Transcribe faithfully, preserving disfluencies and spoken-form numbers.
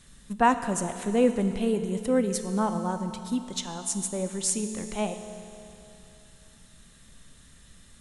Back, Cosette, for they have been paid. The authorities will not allow them to keep the child since they have received their pay.